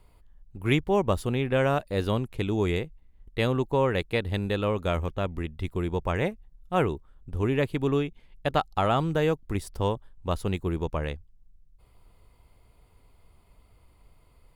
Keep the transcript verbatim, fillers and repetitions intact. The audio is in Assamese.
গ্ৰিপৰ বাছনিৰ দ্বাৰা এজন খেলুৱৈয়ে তেওঁলোকৰ ৰেকেট হেণ্ডেলৰ গাঢ়তা বৃদ্ধি কৰিব পাৰে আৰু ধৰি ৰাখিবলৈ এটা আৰামদায়ক পৃষ্ঠ বাছনি কৰিব পাৰে।